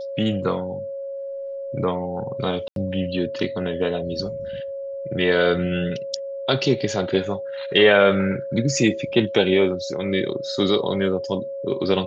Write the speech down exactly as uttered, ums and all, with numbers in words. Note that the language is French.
puis dans, dans, dans la petite bibliothèque qu'on avait à la maison. Mais, euh, ok, ok, c'est intéressant. Et, euh, du coup, c'est, c'est quelle période? On est, aux- on est aux, alentours- aux alentours